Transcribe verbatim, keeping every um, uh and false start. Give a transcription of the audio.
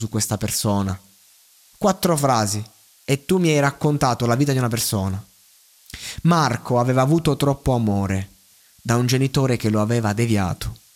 su questa persona. Quattro frasi e tu mi hai raccontato la vita di una persona. Marco aveva avuto troppo amore da un genitore che lo aveva deviato